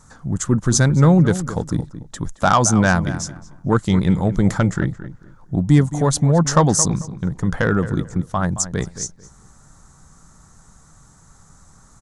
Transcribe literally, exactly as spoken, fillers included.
which would present no difficulty to a thousand navvies working in open country, will be of course more troublesome in a comparatively confined space.